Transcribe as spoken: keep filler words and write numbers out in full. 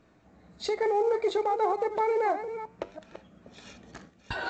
সেখানে অন্য কিছু বাধা হতে পারে না।